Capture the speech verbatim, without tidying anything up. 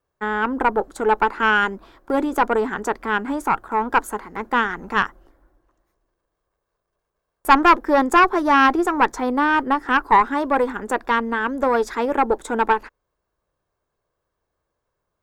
น้ำระบบชลประทานเพื่อที่จะบริหารจัดการให้สอดคล้องกับสถานการณ์ค่ะสำหรับเขื่อนเจ้าพระยาที่จังหวัดชัยนาทนะคะขอให้บริหารจัดการน้ำโดยใช้ระบบชลประทาน